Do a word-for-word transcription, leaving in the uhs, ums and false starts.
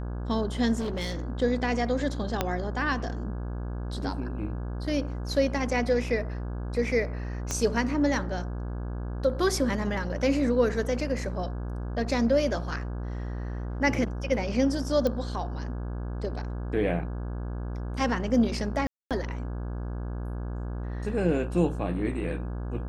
朋友圈子里面，就是大家都是从小玩到大的，知道吧？嗯嗯所以所以大家就是就是喜欢他们两个，都都喜欢他们两个。但是如果说在这个时候要站队的话，那肯定这个男生就做的不好嘛，对吧？对呀、他还把那个女生带过来，这个做法有一点不